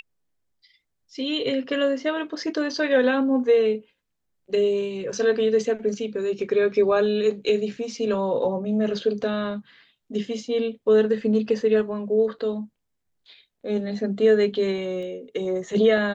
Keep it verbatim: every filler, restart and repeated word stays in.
Sí, es que lo decía a propósito de eso que hablábamos de, de, o sea, lo que yo decía al principio, de que creo que igual es, es difícil o, o a mí me resulta difícil poder definir qué sería el buen gusto, en el sentido de que eh, sería